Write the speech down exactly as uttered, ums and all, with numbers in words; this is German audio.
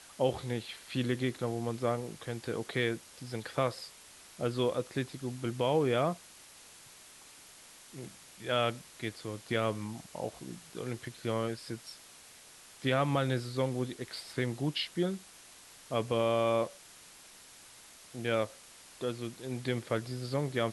auch nicht viele Gegner, wo man sagen könnte, okay, die sind krass. Also Atletico Bilbao, ja, ja, geht so. Die haben auch Olympique Lyon ist jetzt, die haben mal eine Saison, wo die extrem gut spielen, aber ja, also in dem Fall die Saison, die haben